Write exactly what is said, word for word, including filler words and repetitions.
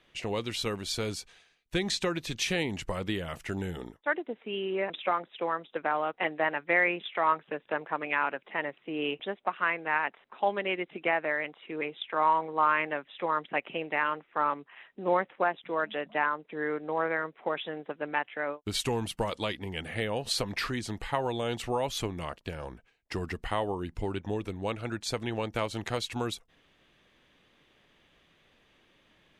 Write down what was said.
National Weather Service says things started to change by the afternoon. Started to see strong storms develop and then a very strong system coming out of Tennessee. Just behind that culminated together into a strong line of storms that came down from northwest Georgia down through northern portions of the metro. The storms brought lightning and hail. Some trees and power lines were also knocked down. Georgia Power reported more than one hundred seventy-one thousand customers